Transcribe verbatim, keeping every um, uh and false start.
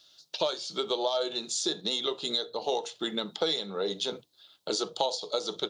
closer to the load in Sydney, looking at the Hawkesbury and Nepean region as a possible as a